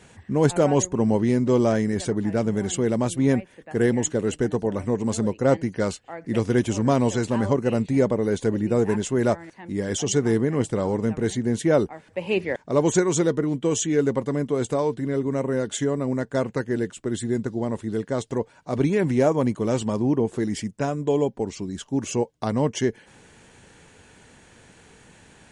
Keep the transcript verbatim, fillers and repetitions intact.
No estamos promoviendo la inestabilidad de Venezuela. Más bien, creemos que el respeto por las normas democráticas y los derechos humanos es la mejor garantía para la estabilidad de Venezuela, y a eso se debe nuestra orden presidencial. A la vocero se le preguntó si el Departamento de Estado tiene alguna reacción a una carta que el expresidente cubano Fidel Castro habría enviado a Nicolás Maduro felicitándolo por su discurso anoche.